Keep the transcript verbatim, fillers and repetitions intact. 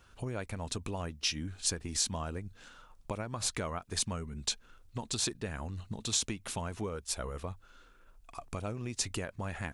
"Why, I cannot oblige you," said he, smiling, "but I must go at this moment, not to sit down, not to speak five words, however, but only to get my hat